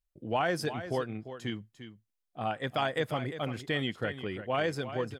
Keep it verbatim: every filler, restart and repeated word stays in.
why is it why important, is it important to, to uh, if I if, if I'm I, if understanding you correctly, correctly, why is it important to